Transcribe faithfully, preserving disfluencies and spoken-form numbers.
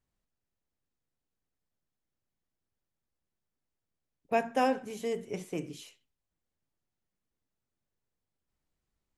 quattordici e sedici.